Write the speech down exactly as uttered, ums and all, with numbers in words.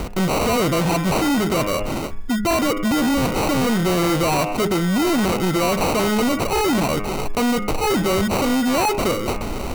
Instead, they had the two together. But it did not sound very well, for the real Martin Garth sang them its own notes, and the tiger sang the others.